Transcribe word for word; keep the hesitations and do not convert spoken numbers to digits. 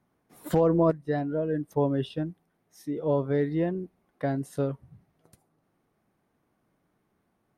For more general information, see ovarian cancer.